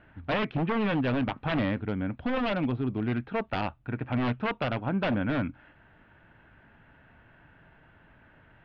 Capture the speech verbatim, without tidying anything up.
만약에 김종인 위원장을 막판에 그러면 포용하는 것으로 논리를 틀었다, 그렇게 방향을 틀었다라고 한다면은